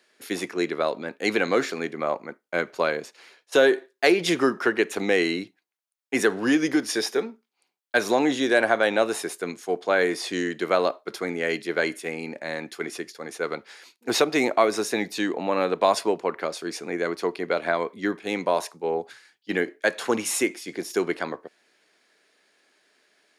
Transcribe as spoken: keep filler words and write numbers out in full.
physically development, even emotionally development uh, players. So age group cricket to me is a really good system, as long as you then have another system for players who develop between the age of eighteen and twenty-six, twenty-seven. It was something I was listening to on one of the basketball podcasts recently. They were talking about how European basketball, you know, at twenty-six, you could still become a